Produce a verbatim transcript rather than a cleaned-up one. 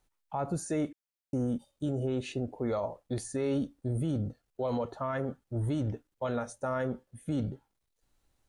How to say the in Haitian Creole? You say vide one more time, vide one last time, vide.